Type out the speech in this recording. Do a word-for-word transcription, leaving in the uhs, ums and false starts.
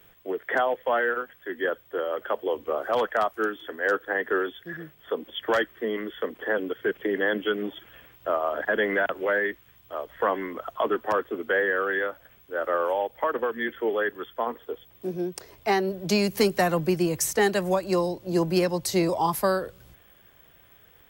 with CAL FIRE to get uh, a couple of uh, helicopters, some air tankers, mm-hmm. some strike teams, some ten to fifteen engines uh, heading that way uh, from other parts of the Bay Area that are all part of our mutual aid response system. Mm-hmm. And do you think that'll be the extent of what you'll you'll be able to offer?